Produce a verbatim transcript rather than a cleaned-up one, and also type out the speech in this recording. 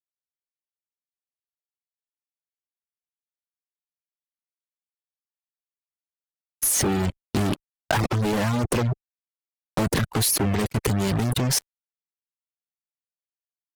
Sí, y había otra, otra costumbre que tenían ellos,